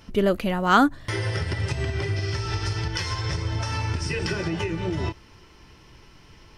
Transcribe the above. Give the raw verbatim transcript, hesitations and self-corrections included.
ပြုလုပ်ခဲ့တာပါ